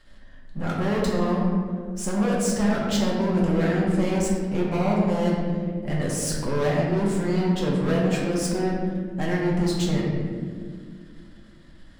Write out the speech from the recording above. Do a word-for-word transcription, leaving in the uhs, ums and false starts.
Not very tall, somewhat stout, chubby, with a round face, a bald head, and a scraggly fringe of reddish whisker underneath his chin.